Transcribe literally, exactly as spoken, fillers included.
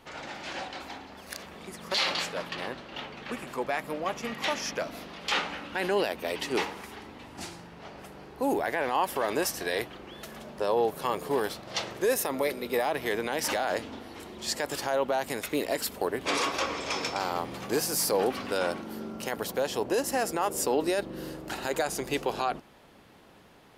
He's crushing stuff, man. We could go back and watch him crush stuff. I know that guy, too. Ooh, I got an offer on this today. The old Concours. This, I'm waiting to get out of here. The nice guy. Just got the title back and it's being exported. Um, this is sold, the Camper Special. This has not sold yet, but I got some people hot